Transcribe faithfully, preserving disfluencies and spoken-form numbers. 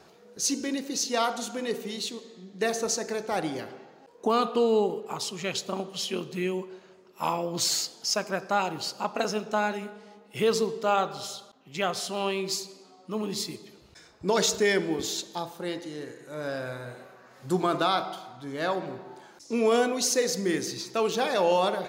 se beneficiar dos benefícios dessa secretaria. Quanto à sugestão que o senhor deu aos secretários apresentarem resultados de ações no município. Nós temos à frente é, do mandato do Elmo um ano e seis meses. Então já é hora